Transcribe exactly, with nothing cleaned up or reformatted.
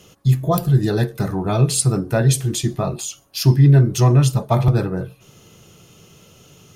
I quatre dialectes rurals sedentaris principals, sovint en zones de parla berber.